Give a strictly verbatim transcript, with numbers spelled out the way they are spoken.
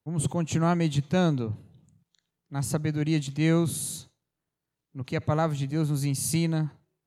Vamos continuar meditando na sabedoria de Deus, no que a palavra de Deus nos ensina